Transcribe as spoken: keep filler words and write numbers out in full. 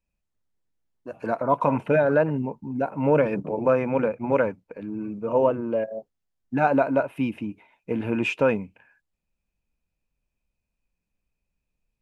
لا, لا رقم فعلا م... لا مرعب والله، مرعب مرعب اللي هو ال... لا لا لا في في الهولشتاين.